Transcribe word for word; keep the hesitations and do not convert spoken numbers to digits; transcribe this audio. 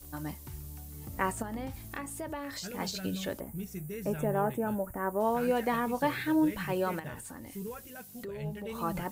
نامه. رسانه از سه بخش تشکیل شده: اطلاعات یا محتوا یا در واقع همون پیام رسانه. دو، مخاطب